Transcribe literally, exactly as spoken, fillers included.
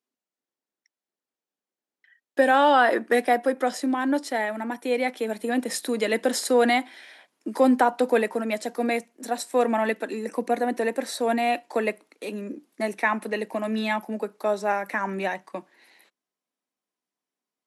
Però è perché poi il prossimo anno c'è una materia che praticamente studia le persone in contatto con l'economia, cioè come trasformano le per- il comportamento delle persone con le- in- nel campo dell'economia o comunque cosa cambia, ecco.